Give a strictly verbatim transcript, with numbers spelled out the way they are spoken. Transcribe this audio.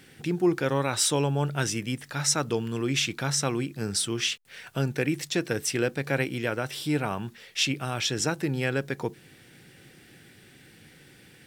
timpul cărora Solomon a zidit casa Domnului și casa lui însuși, a întărit cetățile pe care i le-a dat Hiram și a așezat în ele pe copii